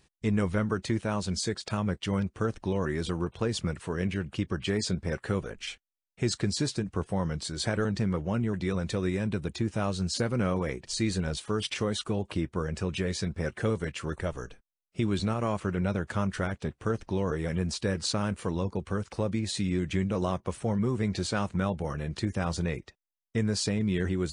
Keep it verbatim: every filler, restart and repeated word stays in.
In November two thousand six, Tomek joined Perth Glory as a replacement for injured keeper Jason Petkovic. His consistent performances had earned him a one-year deal until the end of the two thousand seven oh eight season as first-choice goalkeeper until Jason Petkovic recovered. He was not offered another contract at Perth Glory and instead signed for local Perth club E C U Joondalup before moving to South Melbourne in two thousand eight. In the same year he was